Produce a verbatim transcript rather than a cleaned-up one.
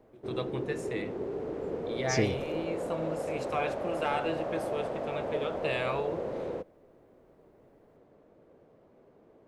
e tudo acontecer. E Sim. aí são assim, histórias cruzadas de pessoas que estão naquele hotel.